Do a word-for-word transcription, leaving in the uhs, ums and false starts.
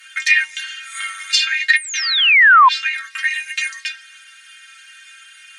did. Uh, so you can try to slay or create an account.